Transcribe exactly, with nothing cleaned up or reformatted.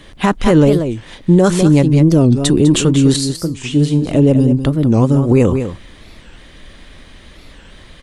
Happily, Happily nothing had been done to introduce the confusing element of another will.